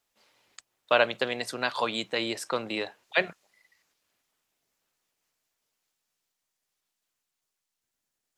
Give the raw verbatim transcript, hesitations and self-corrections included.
Para mí también es una joyita ahí escondida. Bueno,